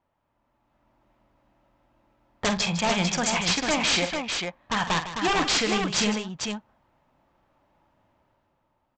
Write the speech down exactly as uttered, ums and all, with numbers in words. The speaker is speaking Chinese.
当全家人坐下吃饭时，爸爸又吃了一惊。